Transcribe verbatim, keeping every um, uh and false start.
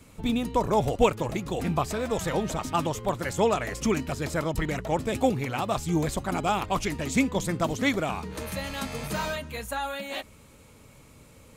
Pimiento rojo, Puerto Rico, envase de doce onzas a dos por tres dólares. Chuletas de cerdo primer corte, congeladas y hueso Canadá, ochenta y cinco centavos libra. Tu cena, tú sabes que sabe.